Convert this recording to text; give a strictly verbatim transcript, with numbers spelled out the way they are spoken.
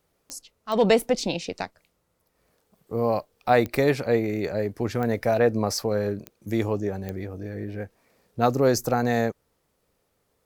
Alebo bezpečnejšie tak? Aj cash, aj, aj používanie kariet má svoje výhody a nevýhody. Že na druhej strane